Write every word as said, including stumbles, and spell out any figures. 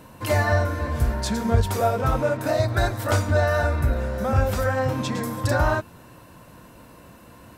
Too much blood on the pavement from them, my friend, you've done